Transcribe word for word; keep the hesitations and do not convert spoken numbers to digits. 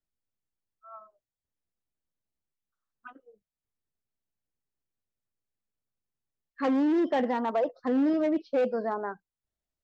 हाँ, हम छलनी कट जाना भाई, छलनी में भी छेद हो जाना।